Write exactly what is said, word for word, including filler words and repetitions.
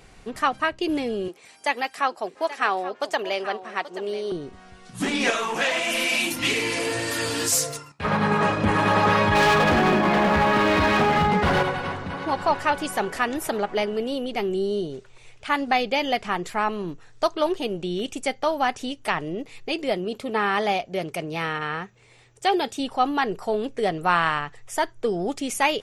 ข่าวภาคที่หนึ่งจากนักข่าวของพวกเขาก็จำแรงวันพฤหัสวันนี้ วี โอ เอ News หัวข้อข่าวที่สำคัญสำหรับแรงมื้อนี้มีดังนี้ท่านไบเดนและท่านทรัมป์ตกลงเห็นดีที่จะโต้วาทีกันในเดือนมิถุนาและเดือนกันยาเจ้าหน้าที่ความมั่นคงเตือนว่าศัตรูที่ใช้